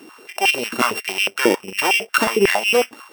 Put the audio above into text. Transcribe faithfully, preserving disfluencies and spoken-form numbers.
ここに関して言うと、業界内の